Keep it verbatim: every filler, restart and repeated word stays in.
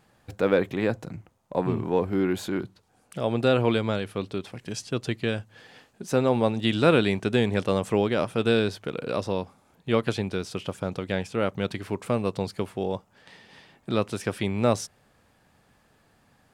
Detta är verkligheten av mm. vad, hur det ser ut. Ja, men där håller jag med dig fullt ut faktiskt. Jag tycker, sen om man gillar det eller inte, det är en helt annan fråga. För det spelar, alltså, jag kanske inte är största fan av gangsterrap, men jag tycker fortfarande att de ska få, eller att det ska finnas